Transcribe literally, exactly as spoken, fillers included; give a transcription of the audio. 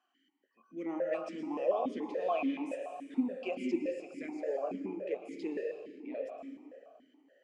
What I do my older clients, who gets to be successful and who gets to, you know,